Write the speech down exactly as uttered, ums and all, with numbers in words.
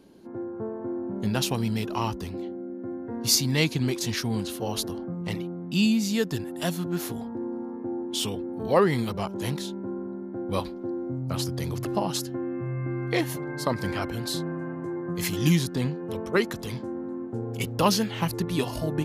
And that's why we made our thing. You see, Naked makes insurance faster and easier than ever before. So worrying about things, well, that's the thing of the past. If something happens, if you lose a thing or break a thing, it doesn't have to be a whole big